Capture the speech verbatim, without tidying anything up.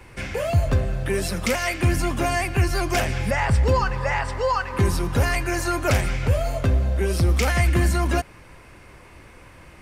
Grizzle grind, grizzle grind, grizzle grind. Last warning, last warning. Grizzle grind, grizzle grind. Grizzle grind, grizzle grind.